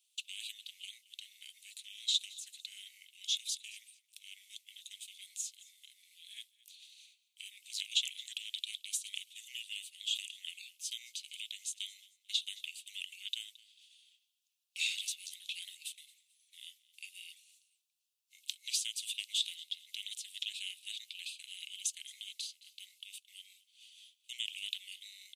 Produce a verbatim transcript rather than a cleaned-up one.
Gespräche mit dem Land, mit den N W K-Staatssekretären Olszewski ähm, hatten eine Konferenz im, im Mai, ähm, wo sie auch schon angedeutet hat, dass dann ab Juni wieder Veranstaltungen erlaubt sind, allerdings dann beschränkt auf hundert Leute. Das war so eine kleine Hoffnung, ja, aber nicht sehr zufriedenstellend. Und dann hat sie wirklich ja wöchentlich äh, alles geändert. Dann durfte man hundert Leute machen,